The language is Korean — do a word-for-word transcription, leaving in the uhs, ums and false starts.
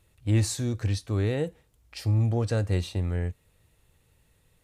예수 그리스도의 중보자 되심을